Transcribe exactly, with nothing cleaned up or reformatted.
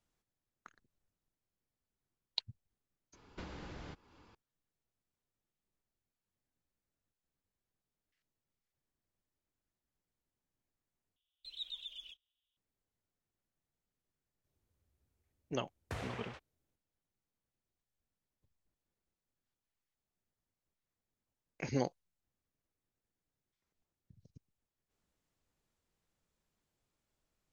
No, no creo. No,